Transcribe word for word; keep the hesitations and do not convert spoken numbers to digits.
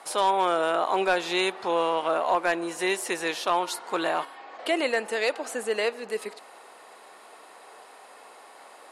sont euh, engagés pour euh, organiser ces échanges scolaires. Quel est l'intérêt pour ces élèves d'effectuer